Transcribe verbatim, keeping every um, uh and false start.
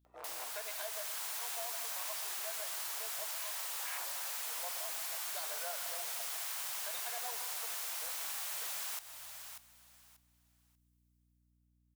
تاني حاجه هم اصلا عناصر الجامع بالذات اصلا ممكن الوضع هتيجي على ده دي اول حاجه. تاني حاجه بقى